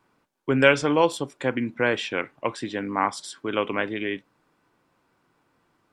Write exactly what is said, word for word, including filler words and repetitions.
When there is a loss of cabin pressure, oxygen masks will automatically